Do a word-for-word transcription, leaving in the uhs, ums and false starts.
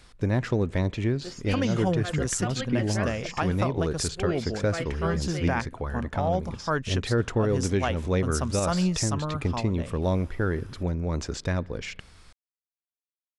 The natural advantages in Coming another district must be large to enable like it to start successfully in these acquired economies, and territorial division of labor thus tends to continue holiday. for long periods when once established.